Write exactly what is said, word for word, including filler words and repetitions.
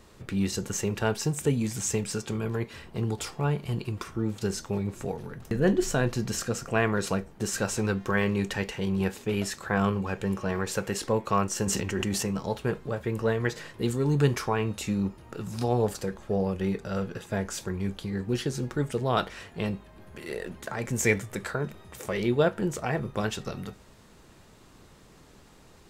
be used at the same time since they use the same system memory, and we'll try and improve this going forward. They then decided to discuss glamours, like discussing the brand new Titania Phase Crown weapon glamours that they spoke on since introducing the ultimate weapon glamours. They've really been trying to evolve their quality of effects for new gear, which has improved a lot, and I can say that the current Faye weapons, I have a bunch of them. The